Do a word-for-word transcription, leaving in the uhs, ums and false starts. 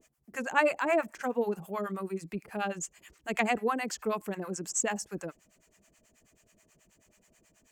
'Cause I I have trouble with horror movies because, like, I had one ex-girlfriend that was obsessed with them.